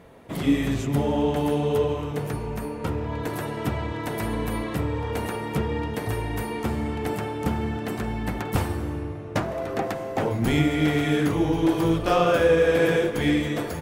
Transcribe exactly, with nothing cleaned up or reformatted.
Gizmor. O miru ta